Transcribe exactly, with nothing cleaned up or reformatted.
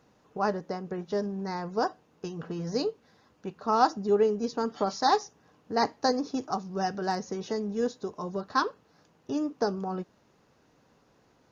Why the temperature never increasing? Because during this one process, latent heat of vaporization used to overcome intermolecular